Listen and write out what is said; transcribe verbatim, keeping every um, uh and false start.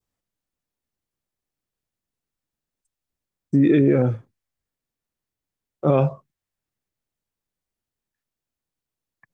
دي ايه؟ اه.